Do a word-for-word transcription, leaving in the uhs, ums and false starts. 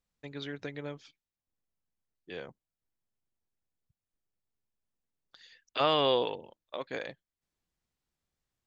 think is what you're thinking of. Yeah. Oh, okay.